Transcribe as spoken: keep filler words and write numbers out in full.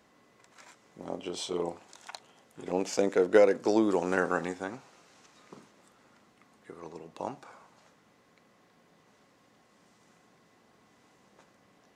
Now, just so you don't think I've got it glued on there or anything, give it a little bump.